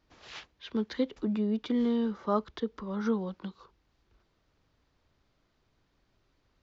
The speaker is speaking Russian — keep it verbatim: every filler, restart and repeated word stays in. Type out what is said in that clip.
смотреть удивительные факты про животных